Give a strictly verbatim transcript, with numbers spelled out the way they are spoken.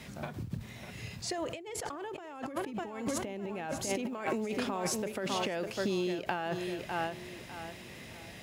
So in his autobiography, Born Standing Up, Steve Martin recalls the first joke he uh, uh,